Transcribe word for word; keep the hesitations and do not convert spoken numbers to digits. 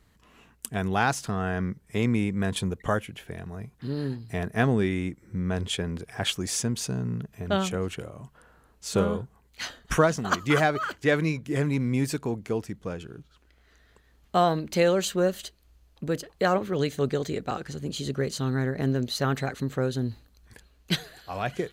And last time, Amy mentioned the Partridge Family, mm. and Emily mentioned Ashley Simpson and oh. JoJo. So oh. presently, do you have do you have any do you have any musical guilty pleasures? Um, Taylor Swift, which I don't really feel guilty about because I think she's a great songwriter, and the soundtrack from Frozen. I like it.